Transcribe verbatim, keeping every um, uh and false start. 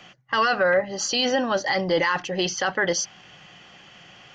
However, his season was ended after he suffered a